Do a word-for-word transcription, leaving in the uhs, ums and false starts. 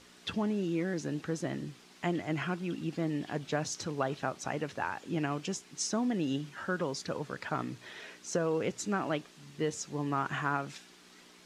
twenty years in prison. And and how do you even adjust to life outside of that? You know, just so many hurdles to overcome. So it's not like this will not have